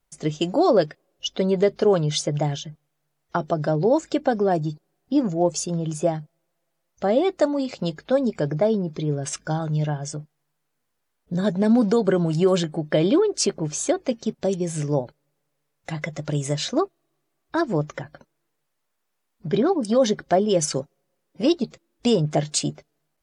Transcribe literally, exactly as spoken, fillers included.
острых иголок, что не дотронешься даже, а по головке погладить и вовсе нельзя. Поэтому их никто никогда и не приласкал ни разу. Но одному доброму ежику-калюнчику все-таки повезло. Как это произошло? А вот как. Брел ежик по лесу, видит, пень торчит,